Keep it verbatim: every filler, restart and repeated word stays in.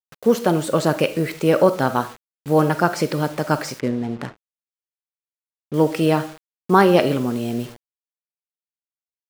Kustannusosakeyhtiö Otava vuonna kaksituhattakaksikymmentä. Lukija Maija Ilmoniemi.